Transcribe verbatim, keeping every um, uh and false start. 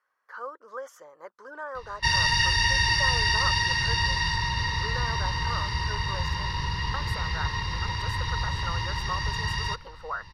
Code LISTEN at Blue Nile dot com for fifty dollars off your purchase. Blue Nile dot com, code LISTEN. I'm Sandra, and I'm just the professional your small business was looking for.